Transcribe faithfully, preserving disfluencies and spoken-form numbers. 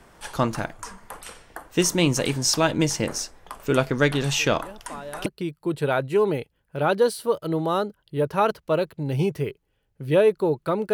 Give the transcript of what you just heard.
contact. This means that even slight mishits feel like a regular shot. कि कुछ राज्यों में राजस्व अनुमान यथार्थपरक नहीं थे, व्यय को कम